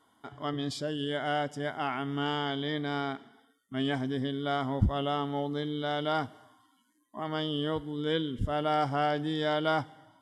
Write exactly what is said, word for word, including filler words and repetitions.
ومن سيئات أعمالنا من يهده الله فلا مضل له ومن يضلل فلا هادي له